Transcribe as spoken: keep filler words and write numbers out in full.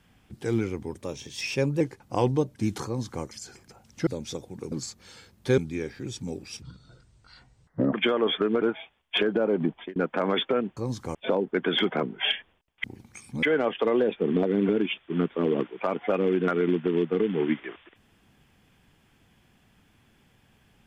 ტელერეპორტაჟის შემდეგ ალბათ დიდხანს გაგრძელდა. ჩვენ დამსახურებელს თემდიაშვილს მოусმინე. მურჯალოს დემერეს შედარებით წინა თამაშთან საუკეთესო თამაში. ჩვენ ავსტრალიასთან მაგანგარიში უნდა წავაგოთ. არც არავინ არ ელოდებოდა რომ მოვიგებდეთ.